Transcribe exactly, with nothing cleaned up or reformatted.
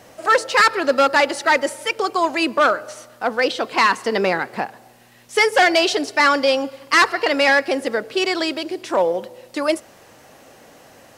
In the first chapter of the book, I described the cyclical rebirths of racial caste in America. Since our nation's founding, African Americans have repeatedly been controlled through